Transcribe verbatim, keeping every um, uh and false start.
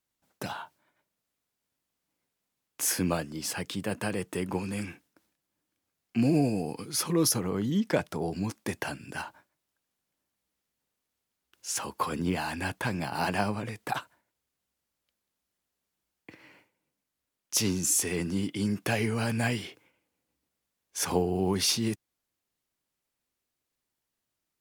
た。妻に先立たれてごねん。もうそろそろいいかと思ってたんだ。そこにあなたが現れた。人生に引退はない、そう教え